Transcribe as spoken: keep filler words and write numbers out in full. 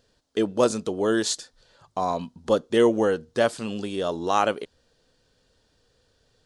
it wasn't the worst, um, but there were definitely a lot of